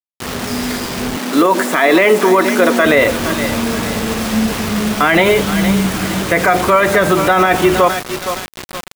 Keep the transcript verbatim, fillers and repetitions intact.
लोक silent vote करतले आणि तेका कळचे सुद्दां ना की तो